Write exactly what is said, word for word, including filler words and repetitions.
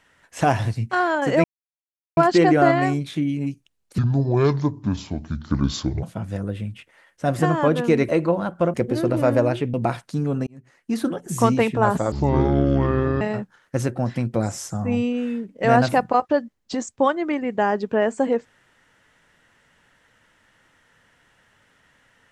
sabe? Ah, Você eu tem que acho ter que ali uma até, mente E não é da pessoa que cresceu na favela, gente. Sabe, você não pode cara, querer. É igual a própria que a pessoa da favela uhum, acha no barquinho, nem. Isso não existe na favela. contemplação, é. Essa contemplação, Sim, eu né? Na... acho que a própria disponibilidade para essa